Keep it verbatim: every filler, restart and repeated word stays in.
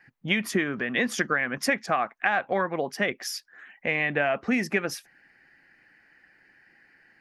YouTube and Instagram and TikTok at Orbital Takes. And uh, please give us